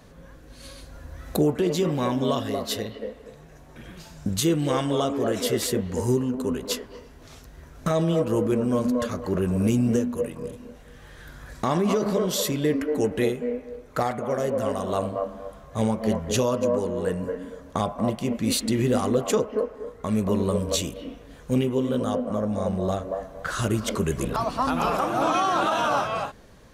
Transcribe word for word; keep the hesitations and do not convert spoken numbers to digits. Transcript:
কোর্টে যে মামলা হয়েছে, যে মামলা করেছে সে ভুল করেছে। আমি রবীন্দ্রনাথ ঠাকুরের নিন্দা করিনি। আমি যখন সিলেট কোর্টে কাঠগড়ায় দাঁড়ালাম, আমাকে জজ বললেন, আপনি কি পিস টিভির আলোচক? আমি বললাম জি। উনি বললেন, আপনার মামলা খারিজ করে দিলাম।